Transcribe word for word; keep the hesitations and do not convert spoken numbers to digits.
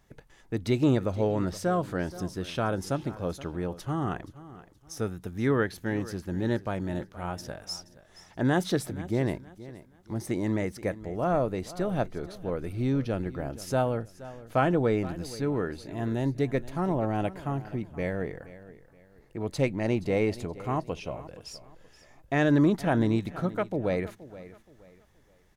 The digging of the hole in the cell, for instance, is shot in something close to real time, so that the viewer experiences the minute-by-minute process. And that's just the beginning. Once the inmates get below, they still have to explore the huge underground cellar, find a way into the sewers, and then dig a tunnel around a concrete barrier. It will take many days to accomplish all this. And in the meantime, they need to cook up a way to...